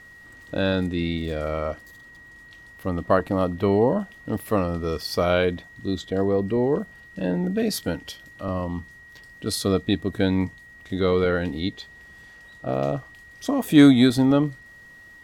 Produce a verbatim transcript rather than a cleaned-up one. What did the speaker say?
And the uh, from the parking lot door, in front of the side blue stairwell door, and the basement, um, just so that people can, can go there and eat. Uh, saw a few using them.